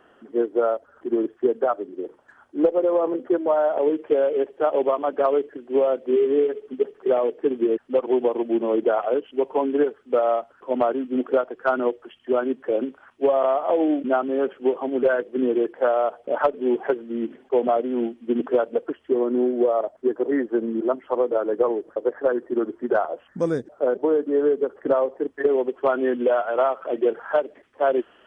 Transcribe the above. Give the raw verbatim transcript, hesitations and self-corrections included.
geza University Davide. Labada waa mintii ma awayka esta Obama gaaway sidwa deere istiqraar tirbe marhuba rubuna وداعش وكونغرس بكوماري ديمقراطي كانوا بشتواني كان أو نعميش بهم ولايات بنيريكا حدو حزبي كوماري ديمقراطي لبشتوانو ويقريزن لم شرد على جو ذكرى يصيروا في داعش بلي بويا ديري دستقراء تربية وبتواني العراق أجل حرب تاريخ